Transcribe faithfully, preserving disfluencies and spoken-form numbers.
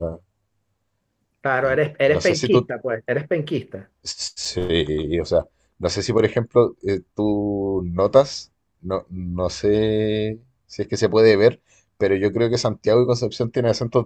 Ah, Claro, eres, eres no sé si tú, penquista, pues, eres penquista. sí, o sea, no sé si por ejemplo eh, tú notas, no, no sé si es que se puede ver, pero yo creo que Santiago y Concepción tienen acentos